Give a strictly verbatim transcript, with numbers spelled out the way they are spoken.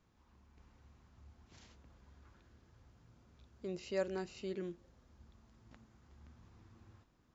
инферно фильм